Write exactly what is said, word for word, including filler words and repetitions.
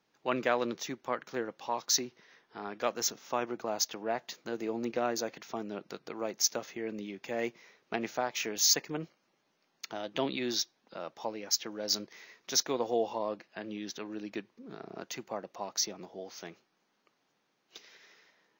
One gallon of two-part clear epoxy. Uh, I got this at Fiberglass Direct. They're the only guys I could find the, the, the right stuff here in the U K. Manufacturer is Sycomen. Uh, don't use uh, polyester resin. Just go the whole hog and use a really good uh, two-part epoxy on the whole thing.